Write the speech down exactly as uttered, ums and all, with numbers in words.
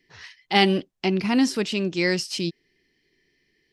And and kind of switching gears to